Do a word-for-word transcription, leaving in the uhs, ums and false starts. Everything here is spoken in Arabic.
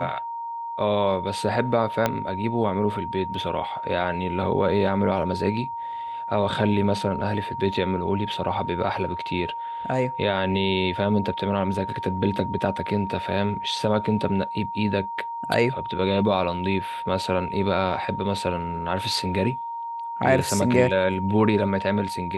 اه بس احب فاهم اجيبه واعمله في البيت بصراحه، يعني اللي هو ايه، اعمله على مزاجي او اخلي مثلا اهلي في البيت يعملوا لي، بصراحه بيبقى احلى بكتير. ايوه. يعني فاهم، انت بتعمله على مزاجك، تتبيلتك بتاعتك انت، فاهم، السمك انت منقيه بايدك، ايوه. فبتبقى جايبه على نضيف. مثلا ايه بقى، احب مثلا، عارف السنجاري، عارف السمك ال- السنجاري. البوري لما يتعمل سنجاري